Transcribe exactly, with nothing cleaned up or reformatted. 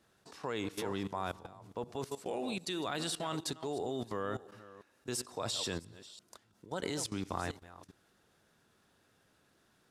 pray for revival. But before we do, I just wanted to go over this question. What is revival?